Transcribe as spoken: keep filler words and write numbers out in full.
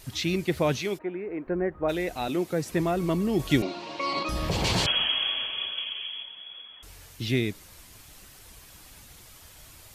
चीन के फौजियों के लिए इंटरनेट वाले आलों का इस्तेमाल ममनू क्यों? ये